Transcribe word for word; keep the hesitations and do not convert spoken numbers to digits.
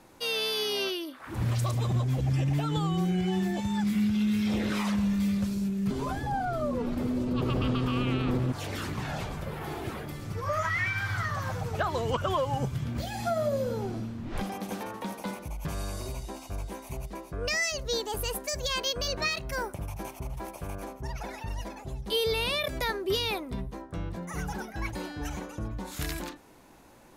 Hello! Hello, hello! No olvides estudiar en el barco. Y leer también.